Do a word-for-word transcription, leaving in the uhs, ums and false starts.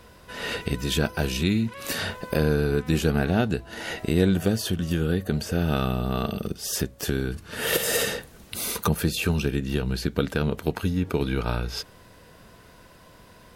est déjà âgée, euh, déjà malade, et elle va se livrer comme ça à cette euh, confession, j'allais dire, mais c'est pas le terme approprié pour Duras.